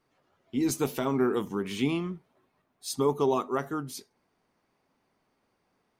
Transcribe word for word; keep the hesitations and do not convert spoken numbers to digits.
He is the founder of Regime, Smoke-A-Lot Records,